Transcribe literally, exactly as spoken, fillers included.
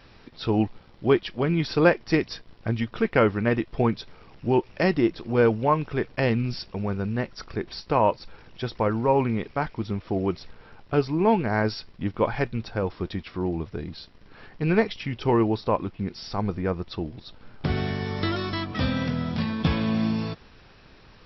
tool, which when you select it and you click over an edit point, will edit where one clip ends and when the next clip starts, just by rolling it backwards and forwards, as long as you've got head and tail footage for all of these. In the next tutorial we'll start looking at some of the other tools.